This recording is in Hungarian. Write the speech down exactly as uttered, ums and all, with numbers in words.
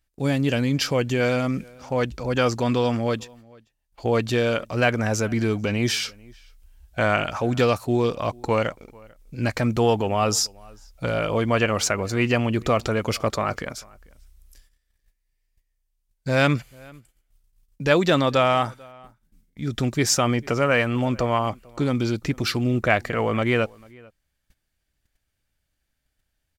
olyannyira nincs, hogy, hogy, hogy azt gondolom, hogy, hogy a legnehezebb időkben is, ha úgy alakul, akkor nekem dolgom az, hogy Magyarországot védjem, mondjuk tartalékos katonáként. De ugyanoda jutunk vissza, amit az elején mondtam a különböző típusú munkákról, meg élet.